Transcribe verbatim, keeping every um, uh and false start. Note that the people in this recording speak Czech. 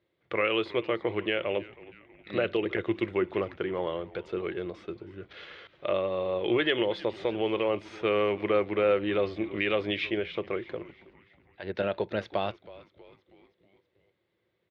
Projeli jsme to jako hodně, ale ne tolik jako tu dvojku, na který máme pět set hodin asi, takže uh, uvidím, no, snad, snad Wonderlands uh, bude, bude výraz, výraznější než ta trojka. No. A tě to nakopne spát.